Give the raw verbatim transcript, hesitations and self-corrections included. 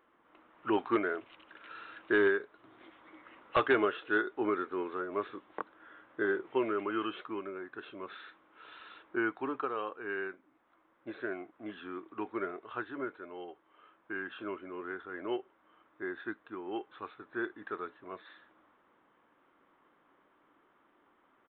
ろくねん、えー、明けましておめでとうございます。えー、本年もよろしくお願いいたします。えー、これから、えー、にせんにじゅうろくねん初めての、えー、死の日の例祭の、えー、説教をさせていただきます。